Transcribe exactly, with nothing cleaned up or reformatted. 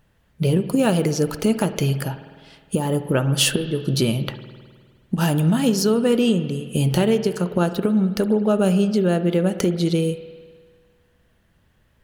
reero ku yaherize kuteekateeka yarekura mushwa egyo kugyenda. Bwanyuma izooba erindi entare egyo ekakwatira omu mutego gw'abahiigi babire bategire.